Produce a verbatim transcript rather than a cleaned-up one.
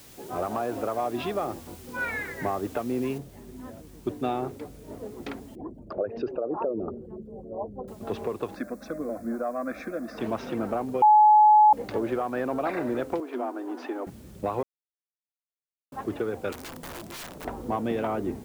Rama je zdravá vyživa. Má vitaminy, chutná, lehce stravitelná. To sportovci potřebují. My dáváme všude, my s tím mastíme brambory. Používáme jenom ramu, my nepoužíváme nic jiného. Lahoj, chuťově perfektní. Máme ji rádi.